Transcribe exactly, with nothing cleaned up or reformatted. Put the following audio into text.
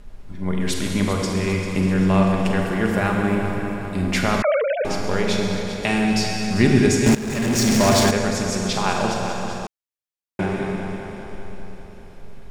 in what you're speaking about today, in your love and care for your family, in travel, exploration, and really this independence you fostered ever since a child.